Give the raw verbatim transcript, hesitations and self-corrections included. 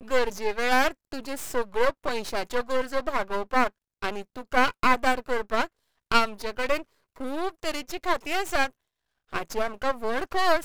गरजेवेळार तुज्यो सगळ्यो पयशांच्यो गरजो भागोवपाक आनी तुका आदार करपाक आमचे कडेन खूब तरेचीं खातीं आसात, हाची आमकां व्हड खोस.